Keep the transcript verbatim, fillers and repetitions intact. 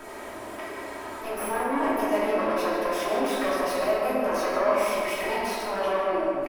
Informa que tenim les actuacions que es desprenen dels acords subscrits a la reunió.